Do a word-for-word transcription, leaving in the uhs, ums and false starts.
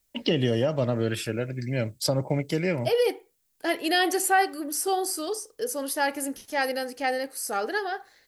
Komik geliyor ya bana böyle şeyler, bilmiyorum. Sana komik geliyor mu? Evet. Yani inanca saygım sonsuz. E, Sonuçta herkesin kendi inancı kendine kutsaldır ama